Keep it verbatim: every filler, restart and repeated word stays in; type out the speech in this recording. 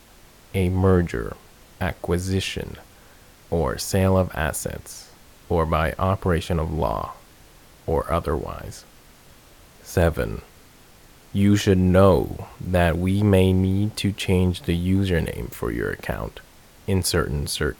a merger, acquisition, or sale of assets, or by operation of law, or otherwise. seven. You should know that we may need to change the username for your account in certain cir-